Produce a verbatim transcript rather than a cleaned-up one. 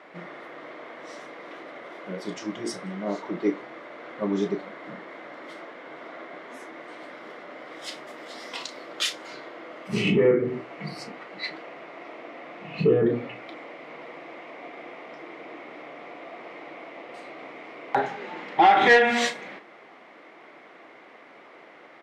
ऐसे झूठे सपने ना खुद देखो और मुझे दिखाओ। शेर शेर एक्शन।